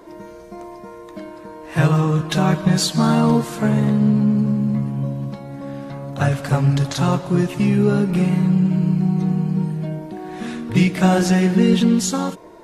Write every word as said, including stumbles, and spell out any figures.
Hello, darkness, my old friend. I've come to talk with you again, because a vision soft